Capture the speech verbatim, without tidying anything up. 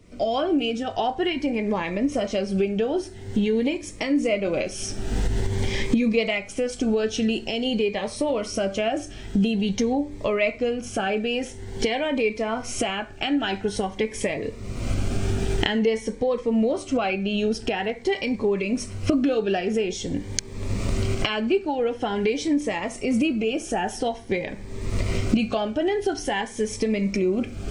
all major operating environments such as Windows, Unix, and Z O S. You get access to virtually any data source such as D B two, Oracle, Sybase, Teradata, S A P, and Microsoft Excel. And there's support for most widely used character encodings for globalization. At the core of Foundation SaaS is the base SaaS software. The components of SaaS system include